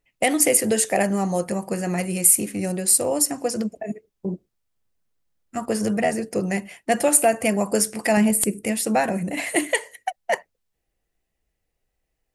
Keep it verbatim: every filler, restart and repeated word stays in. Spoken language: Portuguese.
Eu não sei se o Dois Caras numa Moto é uma coisa mais de Recife, de onde eu sou, ou se é uma coisa do Brasil todo. É uma coisa do Brasil todo, né? Na tua cidade tem alguma coisa, porque lá em Recife tem os tubarões, né?